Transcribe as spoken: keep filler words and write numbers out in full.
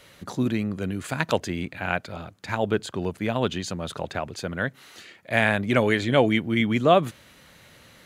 including the new faculty at uh, Talbot School of Theology, sometimes called Talbot Seminary. And, you know, as you know, we we, we love